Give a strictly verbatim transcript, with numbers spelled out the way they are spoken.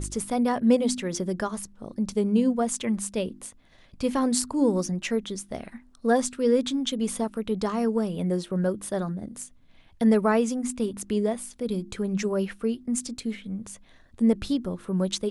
efforts to send out ministers of the gospel into the new western states, to found schools and churches there, lest religion should be suffered to die away in those remote settlements, and the rising states be less fitted to enjoy free institutions than the people from which they